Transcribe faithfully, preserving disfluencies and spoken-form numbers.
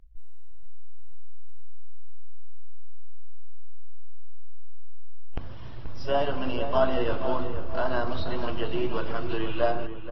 سائل من إيطاليا يقول: أنا مسلم جديد والحمد لله،